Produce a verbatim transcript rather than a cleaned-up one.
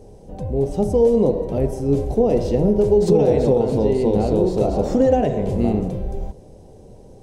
もう誘うのあいつ怖いしやめとこうぐらいの感じになるから触れられへんよな、うん